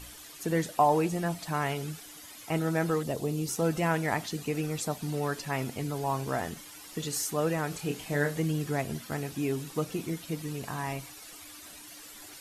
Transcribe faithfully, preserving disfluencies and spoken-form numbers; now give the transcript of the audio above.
So there's always enough time. And remember that when you slow down, you're actually giving yourself more time in the long run. So just slow down, take care of the need right in front of you, look at your kids in the eye,